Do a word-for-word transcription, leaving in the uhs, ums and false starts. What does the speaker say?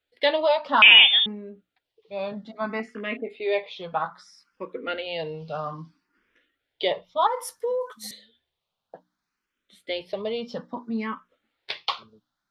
It's going to work hard. And, uh, do my best to make a few extra bucks, pocket money, and um, get flights booked. Just need somebody to put me up.